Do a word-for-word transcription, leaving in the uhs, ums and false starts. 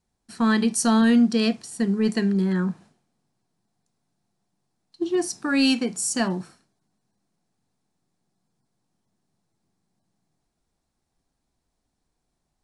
find its own depth and rhythm now, to just breathe itself.